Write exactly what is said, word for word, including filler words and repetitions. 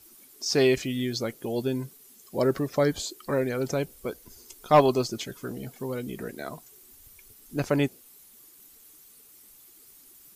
say if you use like golden waterproof pipes or any other type, but cobble does the trick for me for what I need right now. And if I need